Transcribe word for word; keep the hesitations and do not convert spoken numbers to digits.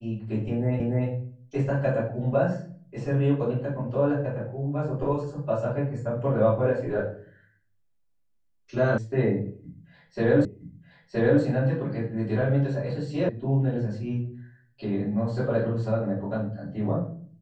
y que tiene, tiene estas catacumbas. Ese río conecta con todas las catacumbas o todos esos pasajes que están por debajo de la ciudad. Claro, este, se ve, alu- se ve alucinante porque literalmente, o sea, eso es cierto, túneles así, que no sé para qué los usaban en la época an- antigua,